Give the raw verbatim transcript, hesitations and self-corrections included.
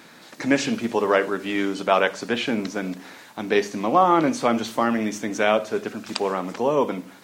commission people to write reviews about exhibitions, and I'm based in Milan, and so I'm just farming these things out to different people around the globe. And